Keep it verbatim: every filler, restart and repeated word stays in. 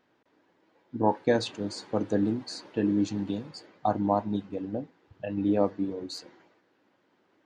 Broadcasters for the Lynx television games are Marni Gelman and Lea B. Olsen.